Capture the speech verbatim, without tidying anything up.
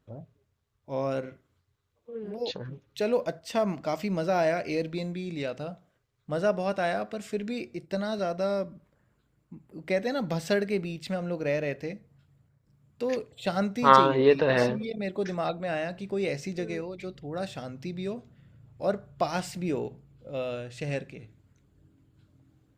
और वो, अच्छा। चलो अच्छा, काफ़ी मज़ा आया, एयरबीएनबी लिया था, मज़ा बहुत आया, पर फिर भी इतना ज़्यादा, कहते हैं ना, भसड़ के बीच में हम लोग रह रहे थे, तो शांति हाँ, चाहिए ये थी। तो है। इसीलिए मेरे को दिमाग में आया कि कोई ऐसी जगह हो जो थोड़ा शांति भी हो और पास भी हो अ, शहर के।